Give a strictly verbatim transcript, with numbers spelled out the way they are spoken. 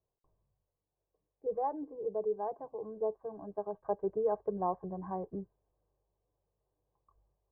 Wir werden Sie über die weitere Umsetzung unserer Strategie auf dem Laufenden halten.